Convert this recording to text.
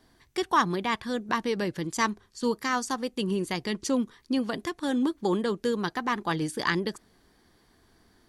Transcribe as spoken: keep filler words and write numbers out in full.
Kết quả mới đạt hơn ba mươi bảy phần trăm, dù cao so với tình hình giải ngân chung nhưng vẫn thấp hơn mức vốn đầu tư mà các ban quản lý dự án được.